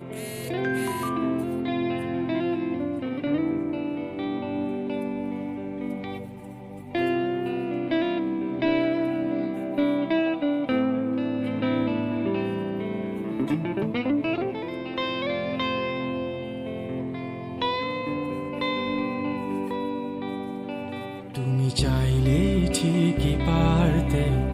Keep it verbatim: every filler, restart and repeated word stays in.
তুমি চাইলে ঠিকই পারতে